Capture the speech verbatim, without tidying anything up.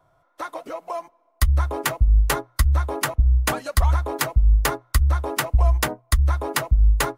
Tack up your bum. Tack up your, tack, tack up your, tack up your, tack, tack up your bum. Tack up your, tack,